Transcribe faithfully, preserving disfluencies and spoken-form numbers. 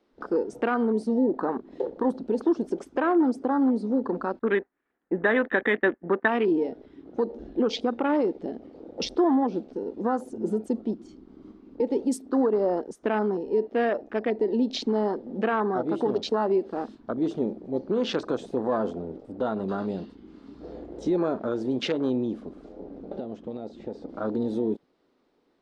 к странным звукам, просто прислушаться к странным-странным звукам, которые издает какая-то батарея. Вот, Лёш, я про это. Что может вас зацепить? Это история страны, это какая-то личная драма какого-то человека. Объясню. Вот мне сейчас кажется важным в данный момент тема развенчания мифов. Потому что у нас сейчас организуют